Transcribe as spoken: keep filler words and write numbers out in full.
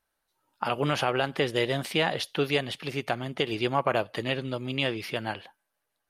Algunos hablantes de herencia estudian explícitamente el idioma para obtener un dominio adicional.